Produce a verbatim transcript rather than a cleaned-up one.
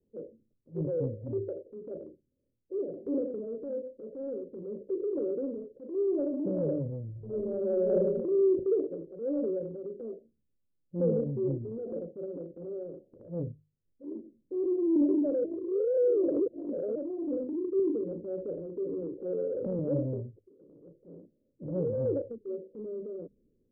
で、それから聞いたり、で、うまくなりたいとか、その人にもよるんですけど、でも、そういう人たちが我々やりたい。そういうみんなからそれだったら、本当にみんなで、うん